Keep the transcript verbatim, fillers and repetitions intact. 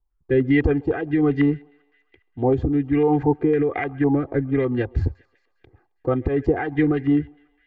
tey jii itam ci àjjuma ji mooy sunu juróom fukkeelu àjjuma ak juróom ñett kon tey ci àjjuma ji